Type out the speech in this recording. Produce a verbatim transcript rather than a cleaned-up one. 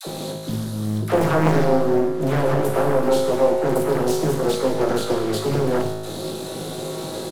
在他们你要他们反转的时候，这个非常辛苦的生活的时候，也不应该